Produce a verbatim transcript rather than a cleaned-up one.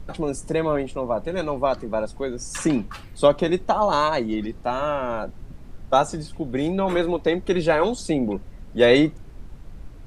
Batman extremamente novato. Ele é novato em várias coisas? Sim. Só que ele tá lá e ele tá, tá se descobrindo ao mesmo tempo que ele já é um símbolo. E aí